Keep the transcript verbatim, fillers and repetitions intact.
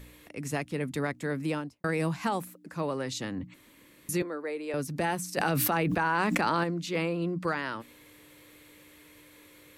executive director of the Ontario Health Coalition. Zoomer Radio's Best of Fight Back. I'm Jane Brown.